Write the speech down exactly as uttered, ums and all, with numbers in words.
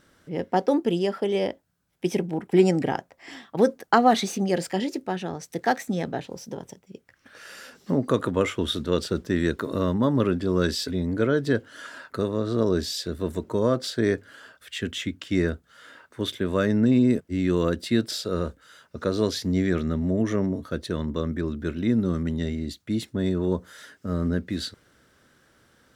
Потом приехали в Петербург, в Ленинград. Вот о вашей семье расскажите, пожалуйста, как с ней обошелся двадцатый век? Ну, как обошелся двадцатый век? Мама родилась в Ленинграде, оказалась в эвакуации в Черчаке. После войны ее отец оказался неверным мужем, хотя он бомбил Берлин, и у меня есть письма его написаны.